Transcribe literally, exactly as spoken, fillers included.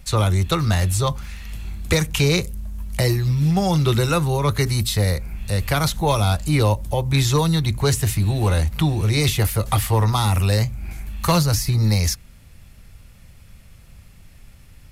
Solari di Tolmezzo, perché è il mondo del lavoro che dice eh, cara scuola, io ho bisogno di queste figure, tu riesci a, f- a formarle? Cosa si innesca?